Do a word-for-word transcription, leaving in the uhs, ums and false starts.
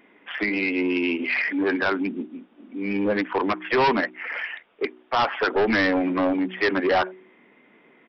si, nell'informazione e passa come un, un insieme di atti